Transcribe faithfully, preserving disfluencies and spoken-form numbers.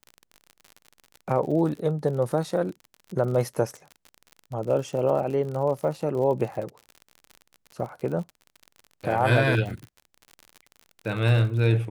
اقول امتى انه فشل؟ لما يستسلم. ما اقدرش اقول عليه ان هو فشل وهو بيحاول. صح كده؟ كعملي تمام. يعني. تمام زي الفل.